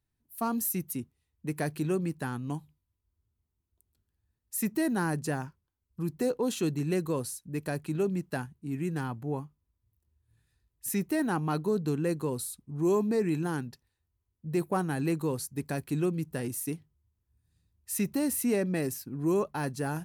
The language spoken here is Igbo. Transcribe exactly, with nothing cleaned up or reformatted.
Farm City dịka kilomita anọ. Site n'Aja rute Oshodi Lagos dịka kilomita iri na abụọ. Site na Magodo Lagos ruo Maryland dịkwa na Lagos dịka kilomita ise. Site C M S ruo Aja